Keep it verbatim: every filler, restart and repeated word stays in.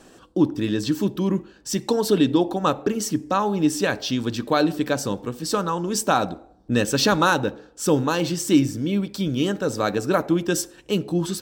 O Trilhas de Futuro se consolidou como a principal iniciativa de qualificação profissional no estado. Nessa chamada, são mais de seis mil e quinhentas vagas gratuitas em cursos